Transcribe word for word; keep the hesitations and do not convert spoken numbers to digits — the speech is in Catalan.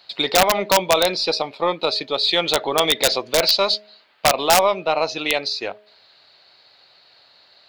explicàvem com València s'enfronta a situacions econòmiques adverses, parlàvem de resiliència.